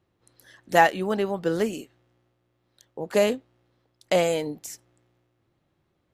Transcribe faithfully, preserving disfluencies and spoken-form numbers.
that you wouldn't even believe. Okay? And